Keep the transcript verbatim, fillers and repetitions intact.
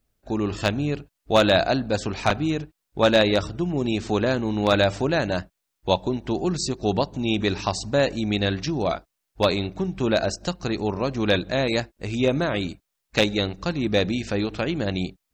أكل الخمير ولا ألبس الحبير ولا يخدمني فلان ولا فلانة، وكنت ألصق بطني بالحصباء من الجوع، وإن كنت لأستقرئ الرجل الآية هي معي كي ينقلب بي فيطعمني،